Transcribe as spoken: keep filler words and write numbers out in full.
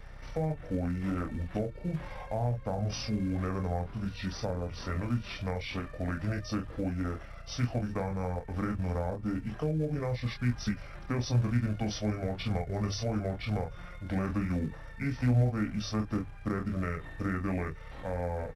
koji je u toku, a tamo su Nevena Matović i Sara Arsenović, naše koleginice koje svih ovih dana vredno rade i kao u ovi naše špici, hteo sam da vidim to svojim očima, one svojim očima gledaju i filmove i sve te predivne predele a,